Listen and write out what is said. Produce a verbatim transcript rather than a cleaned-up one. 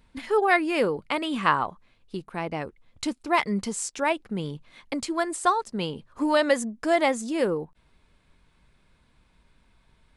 "Who are you, anyhow," he cried out, "to threaten to strike me, and to insult me, who am as good as you?"